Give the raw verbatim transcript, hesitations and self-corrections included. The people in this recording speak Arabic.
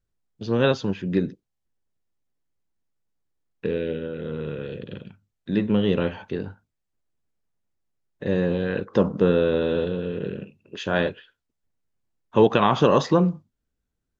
بس من غير اصلا مش في الجلد. آه... ليه دماغي رايحة كده؟ آه... طب آه... مش عارف. هو كان عشرة اصلا.